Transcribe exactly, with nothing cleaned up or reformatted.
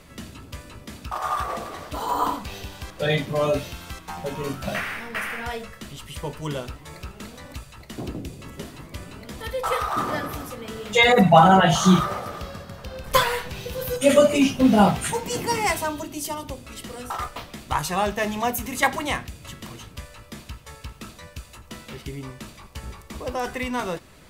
Thank God. Mamă, strike. Piși, piși, populă. Toate ce Ce banana shit. Ce bă, că ești cu drag? O pică aia, s-a învârtit și-a luat-o, ești prost. Așa la alte animații trecea punea. Ce proști. Ești vine. Bă, da, trei n-a dat.